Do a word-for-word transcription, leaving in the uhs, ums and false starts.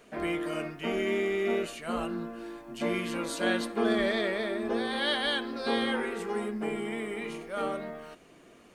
Condition, Jesus has bled and there is remission.